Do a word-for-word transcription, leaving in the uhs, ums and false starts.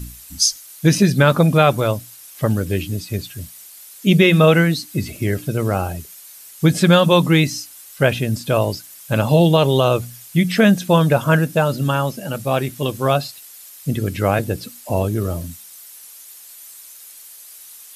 This is Malcolm Gladwell from Revisionist History. eBay Motors is here for the ride. With some elbow grease, fresh installs, and a whole lot of love, you transformed one hundred thousand miles and a body full of rust into a drive that's all your own.